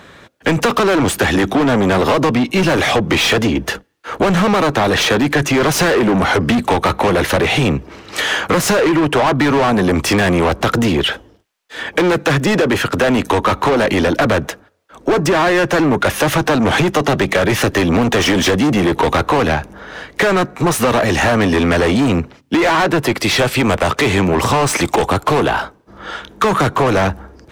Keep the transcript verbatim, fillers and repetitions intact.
انتقل المستهلكون من الغضب إلى الحب الشديد، وانهمرت على الشركة رسائل محبي كوكاكولا الفرحين، رسائل تعبر عن الامتنان والتقدير. إن التهديد بفقدان كوكاكولا إلى الأبد والدعاية المكثفة المحيطة بكارثة المنتج الجديد لكوكاكولا كانت مصدر إلهام للملايين لإعادة اكتشاف مذاقهم الخاص لكوكاكولا. كوكاكولا